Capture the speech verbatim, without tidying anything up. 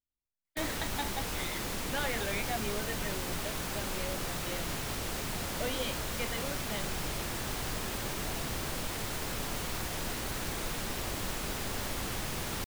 No, yo creo que cambiamos de preguntas también, también. Oye, ¿qué te gustan?